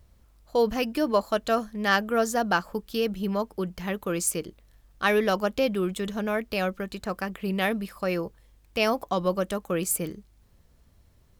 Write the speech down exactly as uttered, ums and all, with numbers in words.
সৌভাগ্যবশতঃ নাগ ৰজা বাসুকীয়ে ভীমক উদ্ধাৰ কৰিছিল আৰু লগতে দুৰ্যোধনৰ তেওঁৰ প্ৰতি থকা ঘৃণাৰ বিষয়েও তেওঁক অৱগত কৰিছিল।